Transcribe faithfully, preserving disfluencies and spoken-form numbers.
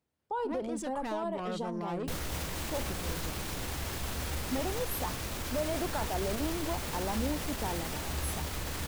Poi dell'imperatore Zhang He. Berenice venne educata alle lingue, alla musica e alla danza.